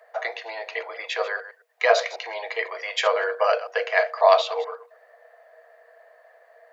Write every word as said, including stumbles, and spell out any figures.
can communicate with each other, guests can communicate with each other, but they can't cross over.